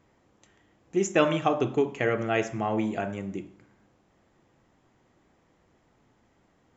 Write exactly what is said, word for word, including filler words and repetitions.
Please tell me how to cook Caramelized Maui Onion Dip